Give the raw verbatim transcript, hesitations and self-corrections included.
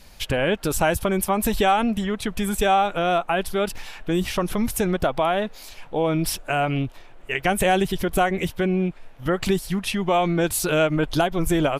stellt. Das heißt, von den zwanzig Jahren, die YouTube dieses Jahr äh, alt wird, bin ich schon fünfzehn mit dabei. Und ähm, ja, ganz ehrlich, ich würde sagen, ich bin wirklich YouTuber mit, äh, mit Leib und Seele.